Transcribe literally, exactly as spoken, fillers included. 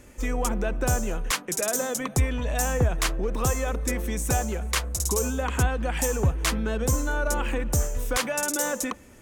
واحدة تانية اتقلبت الآية واتغيرت في ثانية، كل حاجة حلوة ما بينا راحت فجأة ماتت.